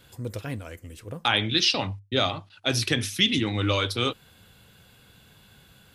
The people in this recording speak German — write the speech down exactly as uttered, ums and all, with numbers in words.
mit rein eigentlich, oder? Eigentlich schon, ja. Also ich kenne viele junge Leute,